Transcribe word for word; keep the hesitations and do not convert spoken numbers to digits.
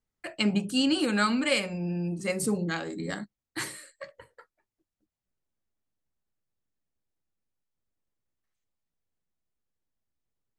en bikini y un hombre en, en zunga, diría.